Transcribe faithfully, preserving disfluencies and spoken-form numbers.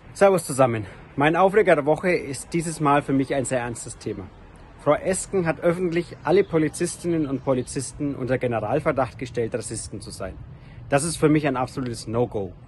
Servus zusammen. Mein Aufreger der Woche ist dieses Mal für mich ein sehr ernstes Thema. Frau Esken hat öffentlich alle Polizistinnen und Polizisten unter Generalverdacht gestellt, Rassisten zu sein. Das ist für mich ein absolutes No-Go.